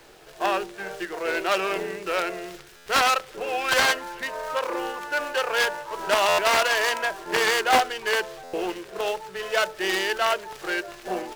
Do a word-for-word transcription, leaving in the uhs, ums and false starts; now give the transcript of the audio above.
Als die gröna lunden, där tog en kysseroten rätt och dagaren hela min nöt. Hon trått vill jag dela mitt bröd. Hon